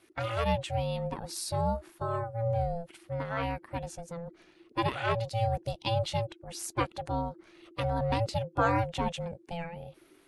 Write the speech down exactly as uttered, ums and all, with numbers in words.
I had a dream that was so far removed from the higher criticism that it had to do with the ancient, respectable, and lamented bar judgment theory.